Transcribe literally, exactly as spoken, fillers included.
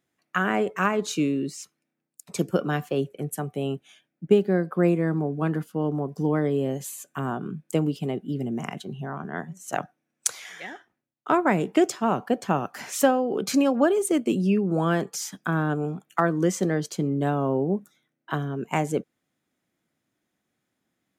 I I choose to put my faith in something bigger, greater, more wonderful, more glorious um, than we can even imagine here on earth. So, yeah. All right. Good talk. Good talk. So, Tennille, what is it that you want um, our listeners to know um, as it